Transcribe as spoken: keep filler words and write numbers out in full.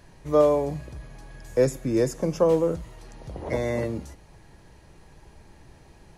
Evo S P S controller, and